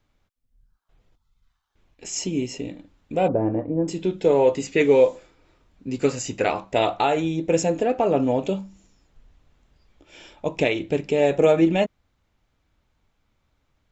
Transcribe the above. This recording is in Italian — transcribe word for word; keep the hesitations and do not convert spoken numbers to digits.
Sì, sì, va bene. Innanzitutto ti spiego di cosa si tratta. Hai presente la pallanuoto? Ok, perché probabilmente